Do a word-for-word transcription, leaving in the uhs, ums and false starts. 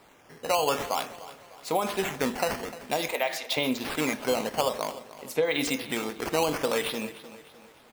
It all looks fine. So once this has been tested, now you can actually change the theme and put it on the telephone. It's very easy to do with no installation.